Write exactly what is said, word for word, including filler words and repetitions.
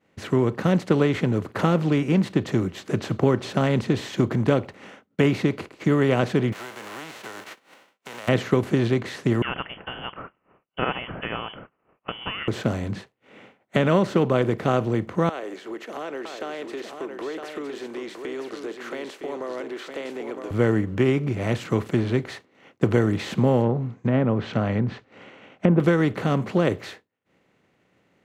through a constellation of Kavli institutes that support scientists who conduct basic curiosity-driven research in astrophysics, theory, science, and also by the Kavli Prize, which honors scientists for breakthroughs in these fields that transform our understanding of the very big, astrophysics, the very small, nanoscience, and the very complex,